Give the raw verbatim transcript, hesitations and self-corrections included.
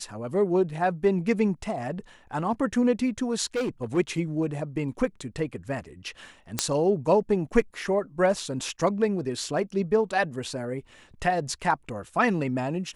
however, would have been giving Tad an opportunity to escape, of which he would have been quick to take advantage, and so, gulping quick, short breaths and struggling with his slightly built adversary, Tad's captor finally managed